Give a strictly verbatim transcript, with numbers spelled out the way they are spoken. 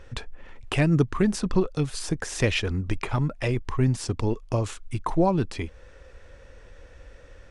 Can the principle of succession become a principle of equality?